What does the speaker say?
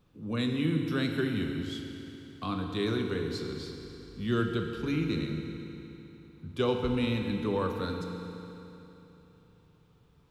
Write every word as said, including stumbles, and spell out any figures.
When you drink or use on a daily basis, you're depleting dopamine, endorphins,